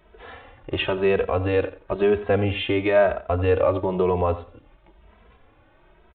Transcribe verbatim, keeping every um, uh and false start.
és azért, azért az ő személyisége, azért azt gondolom, az